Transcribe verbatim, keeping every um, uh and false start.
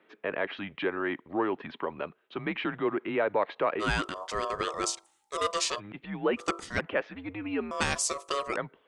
and actually generate royalties from them. So make sure to go to A I box dot A E. And enter the wait list. In addition, if you like the podcast, if you could do me a massive favor and